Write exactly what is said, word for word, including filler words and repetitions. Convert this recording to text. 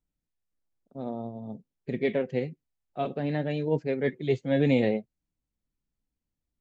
Cricketer थे। अब कहीं ना कहीं वो फेवरेट की लिस्ट में भी नहीं रहे।